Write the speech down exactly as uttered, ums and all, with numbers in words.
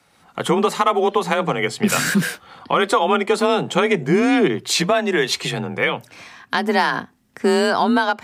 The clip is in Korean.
조금 더 살아보고 또 사연 보내겠습니다. 어릴 적 어머니께서는 저에게 늘 집안일을 시키셨는데요. 아들아, 그 엄마가